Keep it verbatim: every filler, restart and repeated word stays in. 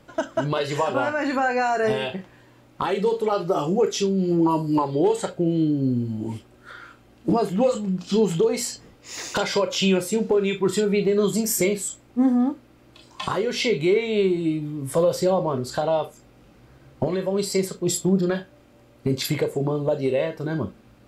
mais devagar. Vai mais devagar aí. É. Aí do outro lado da rua tinha uma, uma moça com umas duas, uns dois caixotinhos assim, um paninho por cima, vendendo uns incensos. Uhum. Aí eu cheguei e falei assim, ó, oh, mano, os caras vão levar um incenso pro estúdio, né? A gente fica fumando lá direto, né, mano?